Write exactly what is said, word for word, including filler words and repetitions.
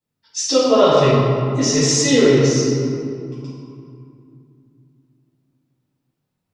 Stop laughing. This is serious.